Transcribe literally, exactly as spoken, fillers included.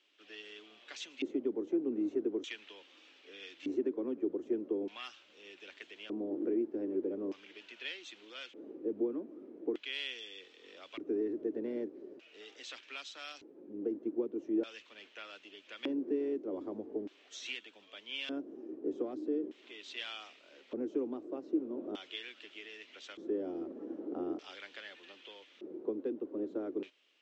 De un, casi un dieciocho por ciento, un diecisiete por ciento, eh, diecisiete coma ocho por ciento más eh, de las que teníamos previstas en el verano dos mil veintitrés, y sin duda es, es bueno porque eh, aparte de, de tener eh, esas plazas, veinticuatro ciudades conectadas directamente, trabajamos con siete compañías, eso hace que sea eh, ponérselo más fácil, ¿no?, a aquel que quiere desplazarse a, a, a Gran Canaria. Por tanto, contentos con esa conectividad.